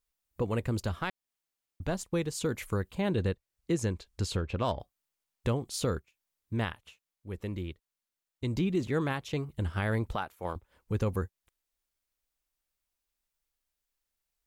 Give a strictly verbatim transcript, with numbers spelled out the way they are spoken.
But when it comes to hiring, the best way to search for a candidate isn't to search at all. Don't search, match with Indeed. Indeed is your matching and hiring platform with over